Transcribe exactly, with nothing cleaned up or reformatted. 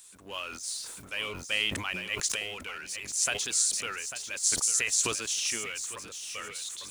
It was. They obeyed my next orders in such a spirit that success was assured from the first.